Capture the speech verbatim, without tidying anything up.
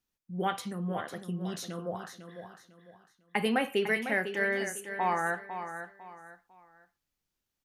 want to know more. Like you need to know more. I think my favorite characters are